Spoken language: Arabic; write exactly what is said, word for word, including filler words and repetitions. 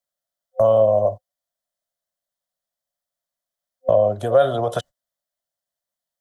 اه. اه، جبال المتش...